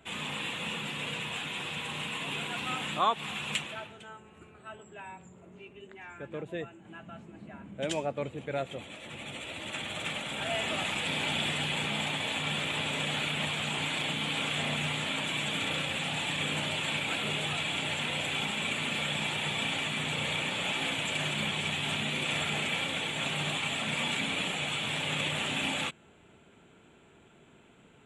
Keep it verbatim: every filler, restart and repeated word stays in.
Up. Masyado ng hollow block, pagtigil niya, fourteen. Nataas na siya. Ayun mo, fourteen piraso. Ayun.